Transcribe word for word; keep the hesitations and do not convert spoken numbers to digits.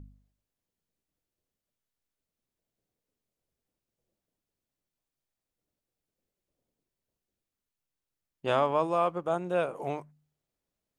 Ya vallahi abi ben de o